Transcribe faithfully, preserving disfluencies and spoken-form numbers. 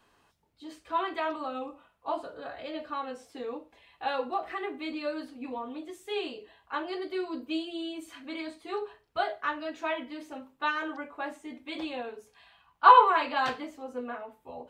just comment down below, also uh, in the comments too, uh, what kind of videos you want me to see. I'm gonna do these videos too, but I'm gonna try to do some fan requested videos. Oh my god, this was a mouthful.